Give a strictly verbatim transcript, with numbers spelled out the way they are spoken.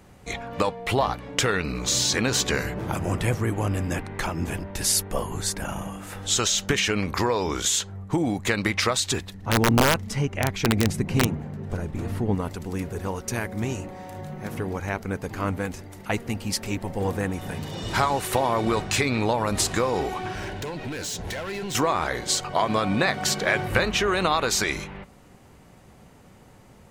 The plot turns sinister. I want everyone in that convent disposed of. Suspicion grows. Who can be trusted? I will not take action against the king, but I'd be a fool not to believe that he'll attack me. After what happened at the convent, I think he's capable of anything. How far will King Lawrence go? Don't miss Darien's Rise on the next Adventure in Odyssey.